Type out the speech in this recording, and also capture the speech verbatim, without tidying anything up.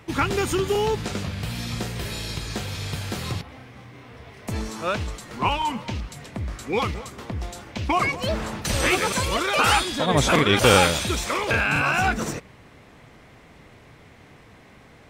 感がするぞ。はい。ラウンドワン。ファイト。하나만 시작이 돼 있대.